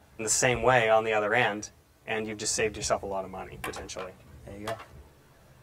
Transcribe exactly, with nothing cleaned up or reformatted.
in the same way on the other end, and you've just saved yourself a lot of money, potentially. There you go.